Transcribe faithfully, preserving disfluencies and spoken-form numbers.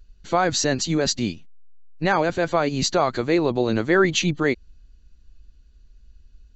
five cents U S D. Now F F I E stock available in a very cheap rate.